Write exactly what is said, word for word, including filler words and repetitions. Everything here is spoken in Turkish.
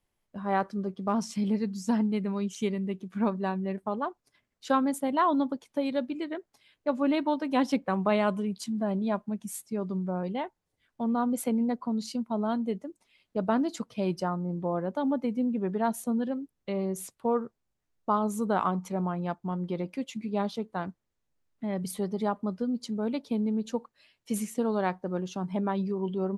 hayatımdaki bazı şeyleri düzenledim, o iş yerindeki problemleri falan. Şu an mesela ona vakit ayırabilirim. Ya voleybolda gerçekten bayağıdır içimde hani yapmak istiyordum böyle. Ondan bir seninle konuşayım falan dedim. Ya ben de çok heyecanlıyım bu arada ama dediğim gibi biraz sanırım e, spor bazlı da antrenman yapmam gerekiyor. Çünkü gerçekten e, bir süredir yapmadığım için böyle kendimi çok fiziksel olarak da böyle şu an hemen yoruluyorum.